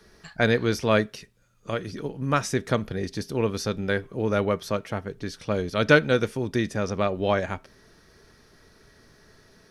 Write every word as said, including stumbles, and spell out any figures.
And it was like, like massive companies, just all of a sudden, they, all their website traffic just closed. I don't know the full details about why it happened.